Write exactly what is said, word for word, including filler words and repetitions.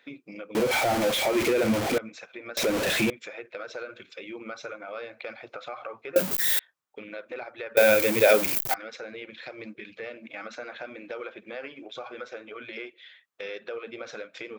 كنا بنروح انا واصحابي كده لما كنا مسافرين مثلا تخييم في حته مثلا في الفيوم مثلا او ايا كان حته صحراء وكده. كنا بنلعب لعبه جميله قوي، يعني مثلا ايه بنخمن بلدان، يعني مثلا اخمن دوله في دماغي وصاحبي مثلا يقول لي ايه آه، الدوله دي مثلا فين